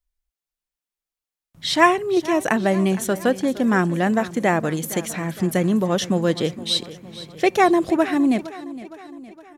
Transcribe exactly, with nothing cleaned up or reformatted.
شرم یکی از اولین احساساتیه که معمولاً وقتی درباره سکس حرف میزنیم باهاش مواجه میشیم. فکر کردم خوبه همین اب...